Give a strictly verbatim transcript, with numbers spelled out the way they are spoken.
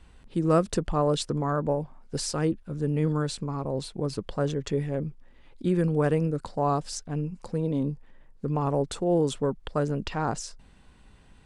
He loved to polish the marble. The sight of the numerous models was a pleasure to him. Even wetting the cloths and cleaning the model tools were pleasant tasks.